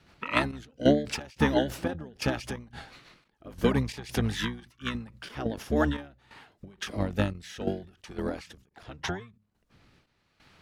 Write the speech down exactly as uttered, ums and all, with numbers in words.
ends all testing, all federal testing of voting systems used in California, which are then sold to the rest of the country.